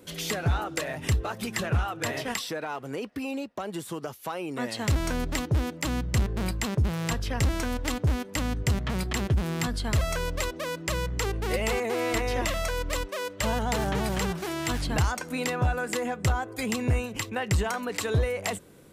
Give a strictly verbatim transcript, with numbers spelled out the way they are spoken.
शराब है बाकी खराब है। अच्छा। शराब नहीं पीनी पांच सौ दा फाइन है। अच्छा अच्छा अच्छा ए, अच्छा। रात पीने वालों से है बात ही नहीं, न जाम चले